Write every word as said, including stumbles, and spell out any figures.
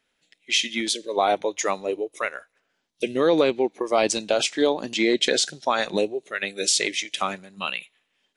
you should use a reliable drum label printer. The NeuraLabel provides industrial and G H S compliant label printing that saves you time and money.